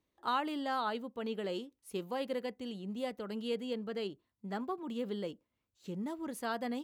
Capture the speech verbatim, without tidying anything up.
ஆளில்லா ஆய்வுப் பணிகளை செவ்வாய் கிரகத்தில் இந்தியா தொடங்கியது என்பதை நம்ப முடியவில்லை. என்ன ஒரு சாதனை!